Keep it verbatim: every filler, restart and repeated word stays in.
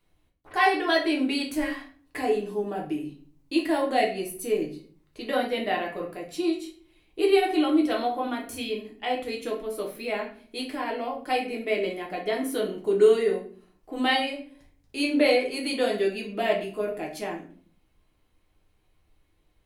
Ka idwa dhi Mbita ka in Homa Bay, ikawo gari e stage tidonjo e ndara korka chich, iriyo kilomita moko matin aeto ichopo Sofia, ikalo ka idhi mbele nyaka Junction Mkodoyo kuma in be idhi donjo gi badi korka cham.